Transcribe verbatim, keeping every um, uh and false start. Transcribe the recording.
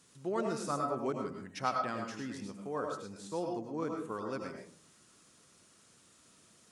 born the son of a woodman who chopped down trees in the forest and sold the wood for a living.